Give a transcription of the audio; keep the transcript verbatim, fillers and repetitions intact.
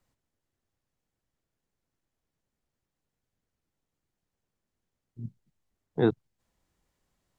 Ex-